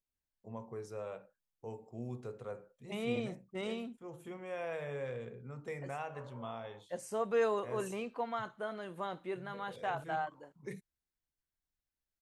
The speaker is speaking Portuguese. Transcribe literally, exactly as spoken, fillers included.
uma coisa oculta, tra- enfim, Sim, né? sim. É- o filme é, não tem nada É demais. sobre o, É, o Lincoln matando o vampiro na é, machadada.